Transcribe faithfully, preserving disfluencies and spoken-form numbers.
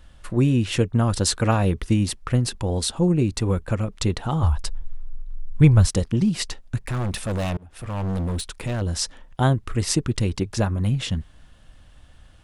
We should not ascribe these principles wholly to a corrupted heart. We must at least account for them from the most careless and precipitate examination.